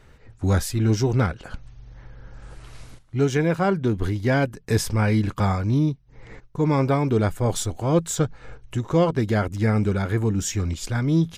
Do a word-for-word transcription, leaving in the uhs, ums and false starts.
Voici le journal. Le général de brigade Esmaïl Qaani, commandant de la force Quds du corps des gardiens de la révolution islamique,